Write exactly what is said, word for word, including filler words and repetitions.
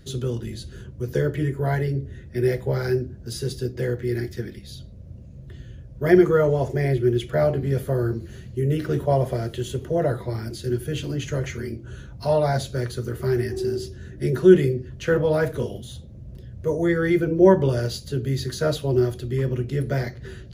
disabilities with therapeutic riding and equine-assisted therapy and activities. Raymond Grail Wealth Management is proud to be a firm uniquely qualified to support our clients in efficiently structuring all aspects of their finances, including charitable life goals. But we are even more blessed to be successful enough to be able to give back